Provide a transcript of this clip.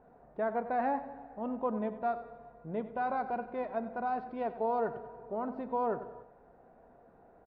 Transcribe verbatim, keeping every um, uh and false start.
क्या करता है, उनको निपटा निपटारा करके अंतर्राष्ट्रीय कोर्ट, कौन सी कोर्ट,